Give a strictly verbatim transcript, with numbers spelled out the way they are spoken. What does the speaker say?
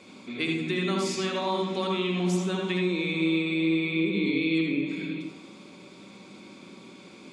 اهدنا الصراط المستقيم